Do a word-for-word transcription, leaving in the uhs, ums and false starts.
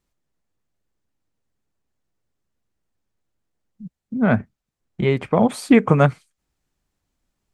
É. E aí, tipo, é um ciclo, né?